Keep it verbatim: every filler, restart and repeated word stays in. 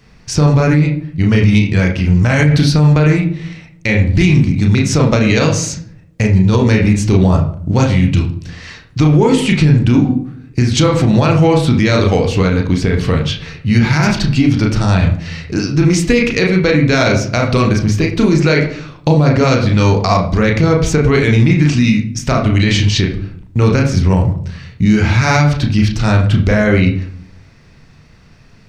somebody, you may be like even married to somebody, and bing, you meet somebody else, and you know maybe it's the one. What do you do? The worst you can do is jump from one horse to the other horse, right? Like we say in French. You have to give the time. The mistake everybody does, I've done this mistake too, is like, oh my God, you know, I'll break up, separate, and immediately start the relationship. No, that is wrong. You have to give time to bury